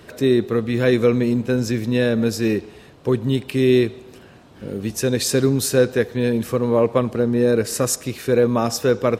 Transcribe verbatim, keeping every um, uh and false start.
Ty probíhají velmi intenzivně mezi podniky, více než sedm set, jak mě informoval pan premiér, saských firem má své partnery.